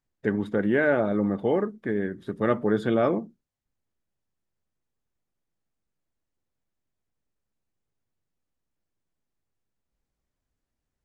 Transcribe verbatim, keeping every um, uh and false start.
¿Te gustaría a lo mejor que se fuera por ese lado?